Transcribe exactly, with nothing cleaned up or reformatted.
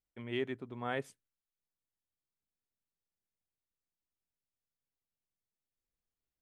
primeiro e tudo mais.